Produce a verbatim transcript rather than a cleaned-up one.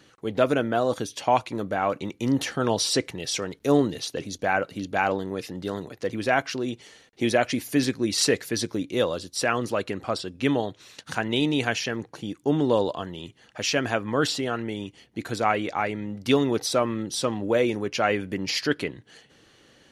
where David HaMelech is talking about an internal sickness or an illness that he's bat- he's battling with and dealing with, that he was actually he was actually physically sick, physically ill, as it sounds like in Pasuk Gimel, Chaneni Hashem ki umlol ani, Hashem have mercy on me because I I am dealing with some some way in which I have been stricken.